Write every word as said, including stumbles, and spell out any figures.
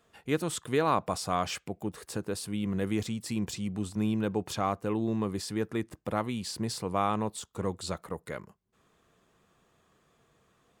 Je to skvělá pasáž, pokud chcete svým nevěřícím příbuzným nebo přátelům vysvětlit pravý smysl Vánoc krok za krokem.